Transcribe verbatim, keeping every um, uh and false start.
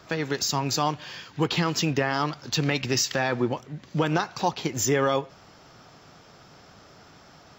favourite songs on. We're counting down to make this fair. We want, when that clock hits zero,